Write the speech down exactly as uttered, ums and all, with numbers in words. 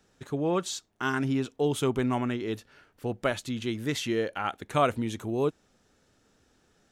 Awards, and he has also been nominated for Best D J this year at the Cardiff Music Awards.